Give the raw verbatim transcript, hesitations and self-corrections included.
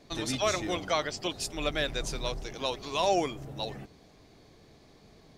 ma seda varem kuulnud ka, aga see tuletas mulle meelde, et see laud, laud, laul, laul.